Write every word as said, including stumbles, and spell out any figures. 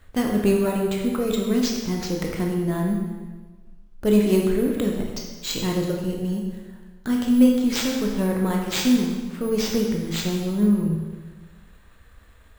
That would be running too great a risk, answered the cunning nun. But if you approved of it, she added, looking at me, I can make you sup with her at my casino, for we sleep in the same room.